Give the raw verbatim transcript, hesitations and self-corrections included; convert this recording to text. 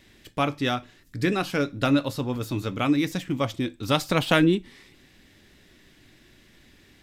partia, gdy nasze dane osobowe są zebrane, jesteśmy właśnie zastraszani